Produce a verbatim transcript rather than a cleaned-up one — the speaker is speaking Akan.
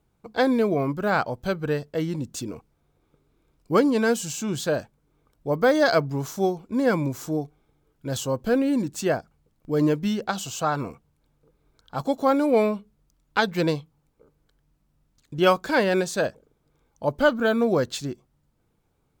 ɛne wɔn bere a ɔpɛbrɛ ayi ne ti no. Wɔn nyinaa susuw sɛ wɔbɛyɛ aburofuo ne amufuo, na sɛ ɔpɛ no yi ne ti a wɔanya bi asosɔ ano. Akokɔ ne wɔn adwene. Deɛ ɔkaeɛ ne sɛ ɔpɛbrɛ no wɔ akyire.